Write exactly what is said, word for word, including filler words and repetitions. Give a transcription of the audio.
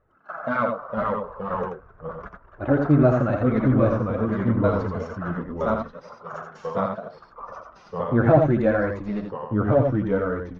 Ow, ow, ow, ow. It hurts me less than I hurt you less than I hurt you less than I hurt you less. Your health regenerates. Your health regenerates.